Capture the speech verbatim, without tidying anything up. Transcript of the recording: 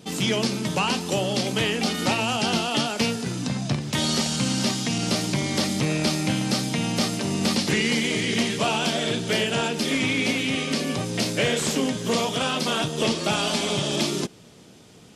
Va a comenzar. Viva el penalti, es un programa total.